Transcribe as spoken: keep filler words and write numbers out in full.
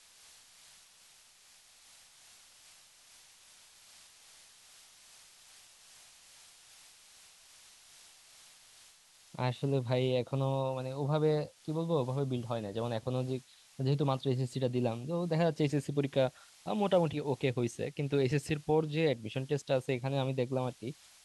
আসলে ভাই এখনো মানে ওভাবে কি বলবো, ওভাবে বিল্ড হয় না। যেমন এখনো যে যেহেতু মাত্র এসএসসি টা দিলাম, তো দেখা যাচ্ছে এসএসসি পরীক্ষা আহ, মোটামুটি ওকে হয়েছে, কিন্তু এসএসসির পর যে অ্যাডমিশন টেস্ট আছে এখানে আমি দেখলাম আর কি